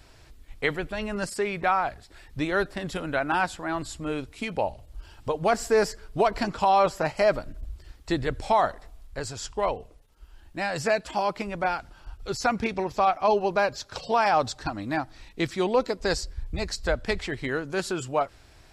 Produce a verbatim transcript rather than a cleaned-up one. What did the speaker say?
Everything in the sea dies. The earth turns into a nice round smooth cue ball. But what's this? What can cause the heaven to depart as a scroll? Now, is that talking about, some people have thought, oh, well, that's clouds coming. Now, if you look at this next uh, picture here, this is what